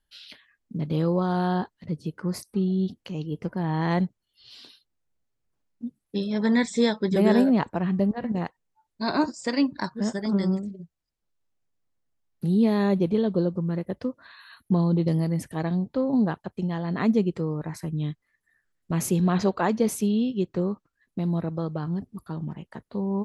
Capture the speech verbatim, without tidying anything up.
Ada Dewa, ada Jikusti, kayak gitu kan. Iya bener sih, aku juga. Dengerin nggak? Pernah denger nggak? Heeh, sering, aku sering Heeh. dengerin. Iya, jadi lagu-lagu mereka tuh mau didengerin sekarang tuh nggak ketinggalan aja gitu rasanya. Masih masuk aja sih gitu. Memorable banget kalau mereka tuh.